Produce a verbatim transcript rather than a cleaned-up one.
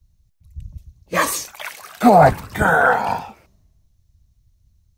Yes! Good girl!